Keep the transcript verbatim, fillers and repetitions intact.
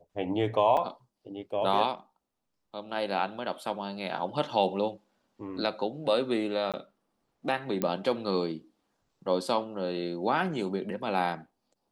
Hình như có, hình như có đó biết. Hôm nay là anh mới đọc xong anh nghe ổng hết hồn luôn. Ừ. Là cũng bởi vì là đang bị bệnh trong người, rồi xong rồi quá nhiều việc để mà làm,